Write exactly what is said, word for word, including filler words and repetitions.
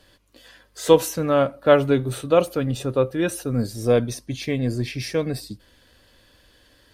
Собственно, каждое государство несет ответственность за обеспечение защищенности